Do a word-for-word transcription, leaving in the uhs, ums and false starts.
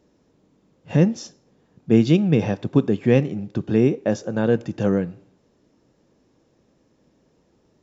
hence Beijing may have to put the yuan into play as another deterrent